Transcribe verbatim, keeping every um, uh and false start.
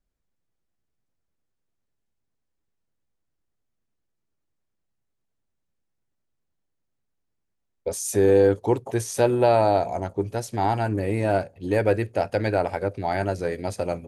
بس كرة السلة أنا كنت أسمع عنها إن هي اللعبة دي بتعتمد على حاجات معينة، زي مثلا